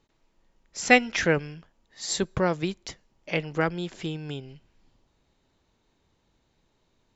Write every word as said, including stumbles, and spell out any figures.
Centrum Supravit and Remifemin